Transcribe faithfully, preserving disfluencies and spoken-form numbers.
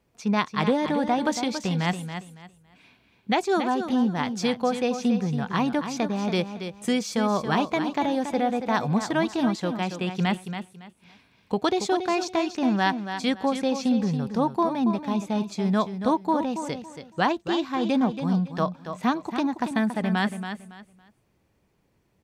ちなあるあるを大募集しています。ラジオ ワイティーン は中高生新聞の愛読者である通称ワイタミから寄せられた面白い意見を紹介していきます。ここで紹介した意見は中高生新聞の投稿面で開催中の投稿レース ワイティー 杯でのポイントさんこけが加算されます。